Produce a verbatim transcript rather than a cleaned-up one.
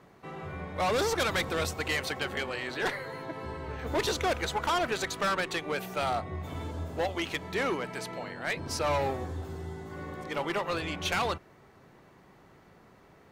Well, this is going to make the rest of the game significantly easier. Which is good, because we're kind of just experimenting with uh, what we can do at this point, right? So, you know, we don't really need challenge.